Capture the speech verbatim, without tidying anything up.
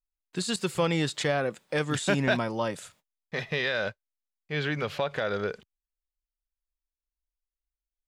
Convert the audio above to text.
This is the funniest chat I've ever seen in my life. Yeah. He was reading the fuck out of it.